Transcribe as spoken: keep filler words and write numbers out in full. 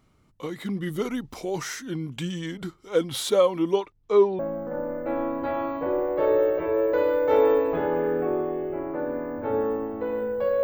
I can be very posh indeed, and sound a lot old.